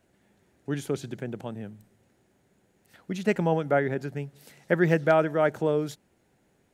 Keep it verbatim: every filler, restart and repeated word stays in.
We're just supposed to depend upon Him. Would you take a moment and bow your heads with me? Every head bowed, every eye closed.